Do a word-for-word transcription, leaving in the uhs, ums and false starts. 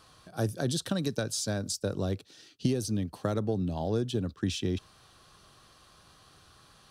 I, I just kind of get that sense that like he has an incredible knowledge and appreciation